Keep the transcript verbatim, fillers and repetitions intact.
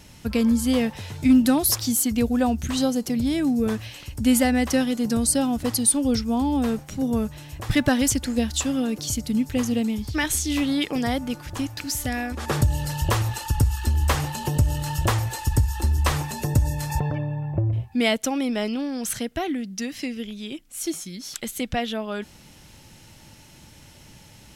organisé une danse qui s'est déroulée en plusieurs ateliers où euh, des amateurs et des danseurs en fait se sont rejoints euh, pour euh, préparer cette ouverture euh, qui s'est tenue place de la mairie. Merci Julie, on a hâte d'écouter tout ça. Mais attends, mais Manon, on serait pas le deux février ? Si si. C'est pas genre... Euh,